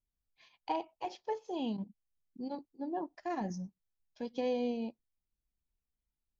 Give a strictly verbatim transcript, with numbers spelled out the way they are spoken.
É, é tipo assim, no, no meu caso, porque